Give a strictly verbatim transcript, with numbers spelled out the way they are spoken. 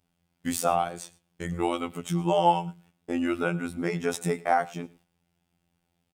Besides, ignore them for too long, and your lenders may just take action